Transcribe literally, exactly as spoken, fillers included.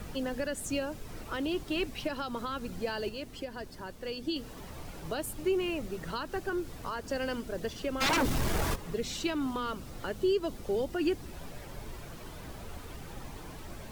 नगरस्य अनेकेभ्यः महाविद्यालयेभ्यः छात्रैः बस् दिने विघातकम् आचरणं प्रदर्श्यमाणं दृश्यं माम् अतीव कोपयत्।